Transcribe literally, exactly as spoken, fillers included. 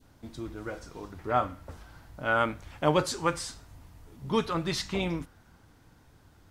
into the red or the brown. Um, and what's what's good on this scheme